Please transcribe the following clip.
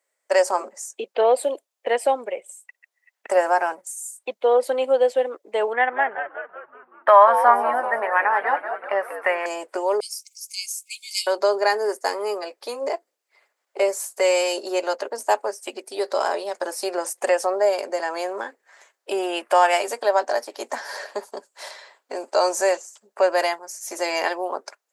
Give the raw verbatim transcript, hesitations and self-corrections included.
Tres hombres. Y todos son tres hombres. Tres varones. Y todos son hijos de su de una hermana. Todos son hijos de mi hermana mayor. Este, tuvo los, los dos grandes están en el kinder. Este, y el otro que está pues chiquitillo todavía, pero sí, los tres son de, de la misma. Y todavía dice que le falta la chiquita. Entonces, pues veremos si se viene algún otro.